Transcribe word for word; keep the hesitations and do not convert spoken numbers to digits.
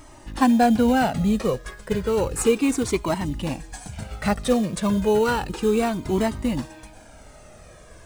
한반도와 미국 그리고 세계 소식과 함께 각종 정보와 교양, 오락 등